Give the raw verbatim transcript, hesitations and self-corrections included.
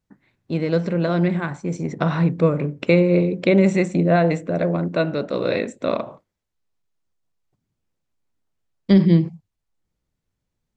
Y del otro lado no es así, decís, ay, ¿por qué? ¿Qué necesidad de estar aguantando todo esto? Ujú.